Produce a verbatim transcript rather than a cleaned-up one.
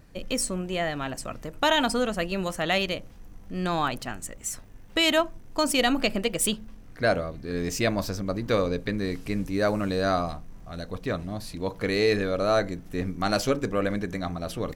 es un día de mala suerte. Para nosotros aquí en Voz al Aire no hay chance de eso. Pero consideramos que hay gente que sí. Claro, decíamos hace un ratito, depende de qué entidad uno le da a la cuestión, ¿no? Si vos creés de verdad que te es mala suerte, probablemente tengas mala suerte.